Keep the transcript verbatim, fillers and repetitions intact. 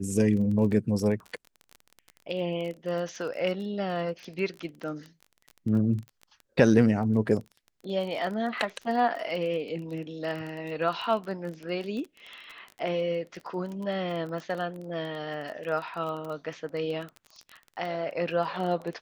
إزاي من وجهة نظرِك؟ آآ ده سؤال آه، كبير جدًا. إمم، اتكلمي عنه كده. يعني أنا حاسة آآ إن الراحة بالنسبة لي آآ تكون آه، مثلًا آه، راحة جسدية. آآ الراحة